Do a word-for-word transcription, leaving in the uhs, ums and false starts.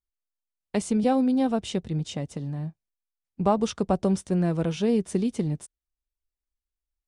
А семья у меня вообще примечательная. Бабушка потомственная ворожея и целительница.